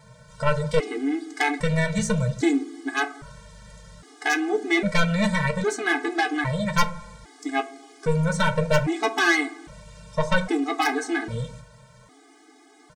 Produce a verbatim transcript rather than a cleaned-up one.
ก็ถึงจะเห็นการเป็นงานที่เสมือนจริงนะครับการมูฟเมนต์การเนื้อหาเป็นลักษณะเป็นแบบไหนนะครับนี่ครับกึ่งลักษณะเป็นแบบนี้เข้าไปค่อยๆกึ่งเข้าไปลักษณะนี้